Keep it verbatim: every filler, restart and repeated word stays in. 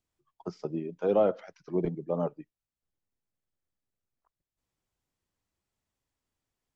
القصه دي. انت ايه رايك في حته الويدنج بلانر دي؟